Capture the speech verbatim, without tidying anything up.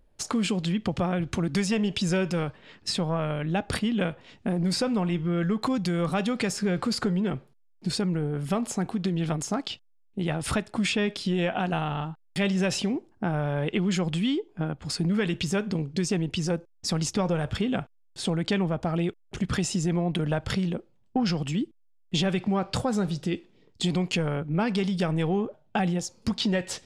Parce qu'aujourd'hui, pour, pour le deuxième épisode sur euh, l'April, euh, nous sommes dans les locaux de Radio Cause Commune. Nous sommes le vingt-cinq août deux mille vingt-cinq. Il y a Fred Couchet qui est à la réalisation. Euh, et aujourd'hui, euh, pour ce nouvel épisode, donc deuxième épisode sur l'histoire de l'April, sur lequel on va parler plus précisément de l'April aujourd'hui, j'ai avec moi trois invités. J'ai donc euh, Magali Garnero, alias Bouquinette,